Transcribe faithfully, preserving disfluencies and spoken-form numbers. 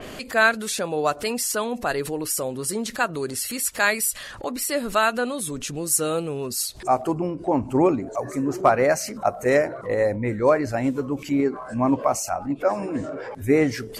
Ricardo chamou atenção para a evolução dos indicadores fiscais observada nos últimos anos. Há todo um controle, ao que nos parece, até é, melhores ainda do que no ano passado. Então, vejo que